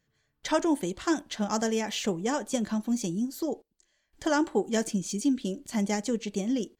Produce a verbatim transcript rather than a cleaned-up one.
超重肥胖成澳大利亚首要健康风险因素。特朗普邀请习近平参加就职典礼，